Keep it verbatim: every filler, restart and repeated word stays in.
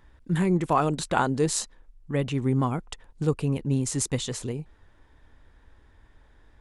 "Hanged if I understand this," Reggie remarked, looking at me suspiciously.